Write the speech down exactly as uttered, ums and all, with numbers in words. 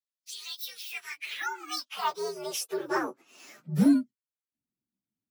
Превратился в огромный корабельный штурвал. Бум!